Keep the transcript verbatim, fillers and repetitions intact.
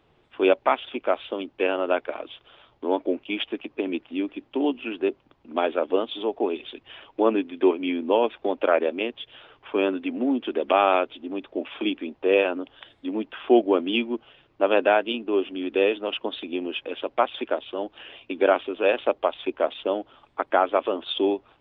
foi a pacificação interna da casa, uma conquista que permitiu que todos os demais avanços ocorressem. O ano de dois mil e nove, contrariamente, foi ano de muito debate, de muito conflito interno, de muito fogo amigo. Na verdade, em dois mil e dez, nós conseguimos essa pacificação e, graças a essa pacificação, a casa avançou